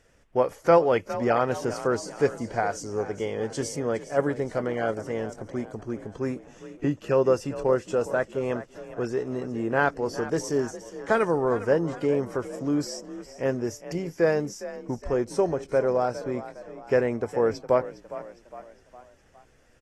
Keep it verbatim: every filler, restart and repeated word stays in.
what felt like, to be honest, his first fifty passes of the game. It just seemed like everything coming out of his hands, complete, complete, complete. He killed us. He torched us. That game was in Indianapolis. So this is kind of a revenge game for Flus and this defense, who played so much better last week, getting DeForest Buckner.